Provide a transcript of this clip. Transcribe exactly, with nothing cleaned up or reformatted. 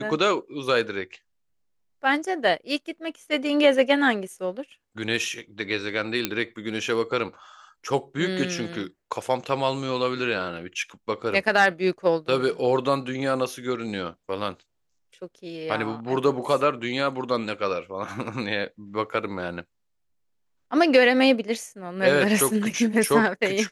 Uyku da uzay direkt. Bence de. İlk gitmek istediğin gezegen hangisi olur? Güneş de gezegen değil. Direkt bir güneşe bakarım. Çok büyük ya Hmm. çünkü. Kafam tam almıyor olabilir yani. Bir çıkıp Ne bakarım. kadar büyük Tabii olduğunu. oradan dünya nasıl görünüyor falan. Çok iyi Hani ya. bu burada bu Evet. kadar, dünya buradan ne kadar falan diye bakarım yani. Ama göremeyebilirsin onların Evet, çok arasındaki küçük çok mesafeyi. küçük